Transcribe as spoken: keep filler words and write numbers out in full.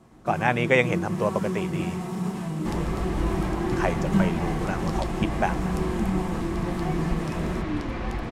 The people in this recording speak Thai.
ก่อนหน้านี้ก็ยังเห็นทำตัวปกติดีใครจะไปรู้นะว่าเขาคิดแบบนั้น